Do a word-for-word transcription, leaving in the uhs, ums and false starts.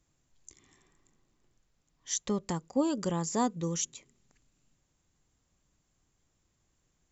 что такое гроза дождь